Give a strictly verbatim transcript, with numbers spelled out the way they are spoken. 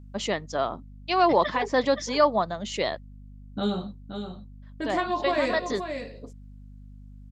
选择，因为我开车就只有我能选。嗯嗯，那他们会他们只会